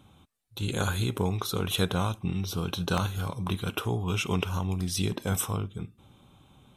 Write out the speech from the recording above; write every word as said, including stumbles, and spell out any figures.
Die Erhebung solcher Daten sollte daher obligatorisch und harmonisiert erfolgen.